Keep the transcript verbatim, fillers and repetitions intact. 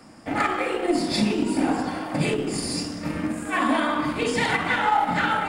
My name is Jesus. Peace. Uh-huh. He said, I got all power